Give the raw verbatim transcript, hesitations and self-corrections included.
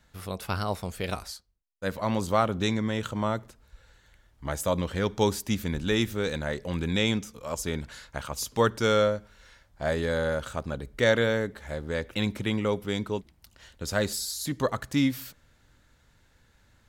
van het verhaal van Feras. Hij heeft allemaal zware dingen meegemaakt. Maar hij staat nog heel positief in het leven. En hij onderneemt. Als in, hij gaat sporten. Hij uh, gaat naar de kerk. Hij werkt in een kringloopwinkel. Dus hij is super actief.